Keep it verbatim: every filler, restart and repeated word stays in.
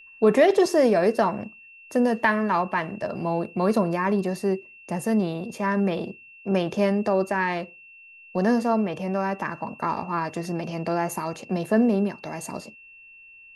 我觉得就是有一种真的当老板的某某一种压力，就是假设你现在每每天都在，我那个时候每天都在打广告的话，就是每天都在烧钱，每分每秒都在烧钱。